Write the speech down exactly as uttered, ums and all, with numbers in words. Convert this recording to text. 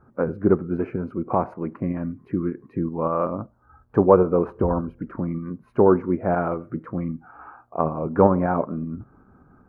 as good of a position as we possibly can to to uh, to weather those storms between storage we have, between uh, going out and